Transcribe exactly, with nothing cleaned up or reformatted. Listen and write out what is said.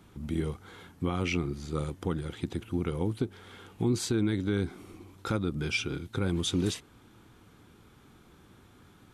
bio važan za polje arhitekture ovde, on se negde, kada beše, krajem osamdesetih